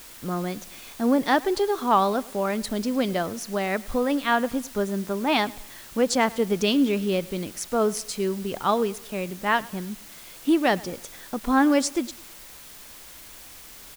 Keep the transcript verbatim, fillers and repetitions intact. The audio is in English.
moment, and went up into the hall of four and twenty windows, where, pulling out of his bosom the lamp, which after the danger he had been exposed to be always carried about him, he rubbed it, upon which the